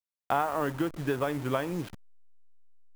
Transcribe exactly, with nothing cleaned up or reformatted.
à un gars qui design du linge.